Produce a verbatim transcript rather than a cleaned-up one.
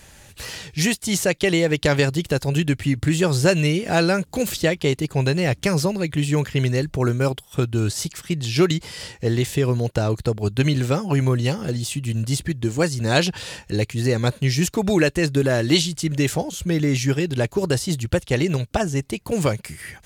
Justice à Calais avec un verdict attendu depuis plusieurs années. Alain Confiac a été condamné à quinze ans de réclusion criminelle pour le meurtre de Siegfried Joly. Les faits remontent à octobre deux mille vingt, rue Molien, à l'issue d'une dispute de voisinage. L'accusé a maintenu jusqu'au bout la thèse de la légitime défense, mais les jurés de la cour d'assises du Pas-de-Calais n'ont pas été convaincus.